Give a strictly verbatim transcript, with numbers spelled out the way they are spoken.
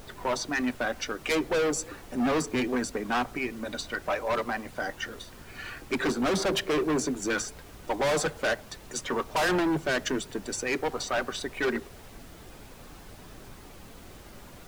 to cross-manufacturer gateways, and those gateways may not be administered by auto manufacturers. Because no such gateways exist, the law's effect is to require manufacturers to disable the cybersecurity